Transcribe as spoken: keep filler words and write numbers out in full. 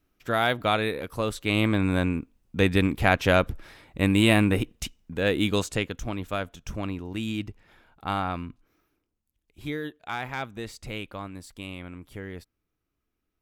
drive, got it a close game, and then they didn't catch up. In the end, they, the Eagles take a twenty-five to twenty lead. Um, here, I have this take on this game, and I'm curious.